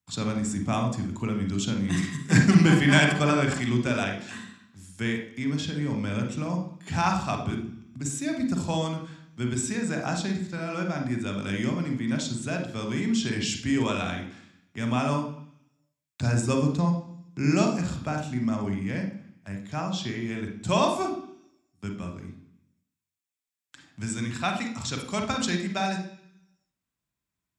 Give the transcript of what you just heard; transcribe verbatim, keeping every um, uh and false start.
עכשיו אני סיפרתי וכולם ידעו שאני מבינה את כל הרכילות עליי. ואמא שלי אומרת לו, ככה, בשיא הביטחון, ובשיא הזה, אז שהייתי קטנה לא הבנתי את זה, אבל היום אני מבינה שזה הדברים שהשפיעו עליי. היא אמרה לו, תעזוב אותו, לא אכפת לי מה הוא יהיה, העיקר שיהיה ילד טוב ובריא. וזה נחת לי, עכשיו כל פעם שהייתי באה